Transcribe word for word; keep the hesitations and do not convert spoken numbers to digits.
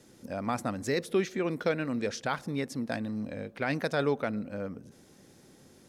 äh, Maßnahmen selbst durchführen können. Und wir starten jetzt mit einem äh, kleinen Katalog an äh,